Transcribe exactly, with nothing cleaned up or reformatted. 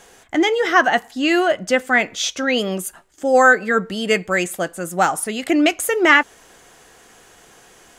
And then you have a few different strings for your beaded bracelets as well. So you can mix and match.